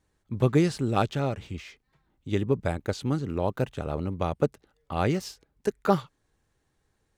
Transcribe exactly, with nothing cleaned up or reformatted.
بہٕ گٔیس لاچار ہِش ییٚلہ بہٕ بینکس منٛز لاکر چلاونہٕ باپت آیس تہٕ کانٛہہ